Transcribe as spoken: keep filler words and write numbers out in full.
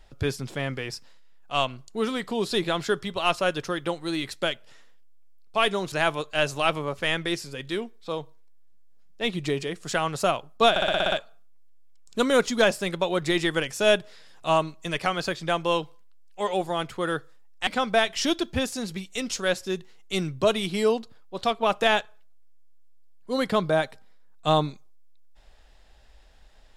the Pistons fan base. Um, it was really cool to see, because I'm sure people outside Detroit don't really expect Pi Jones to have a, as live of a fan base as they do. So, thank you, J J, for shouting us out. But uh, let me know what you guys think about what J J Redick said um, in the comment section down below or over on Twitter. And come back, should the Pistons be interested in Buddy Hield? We'll talk about that when we come back. Um,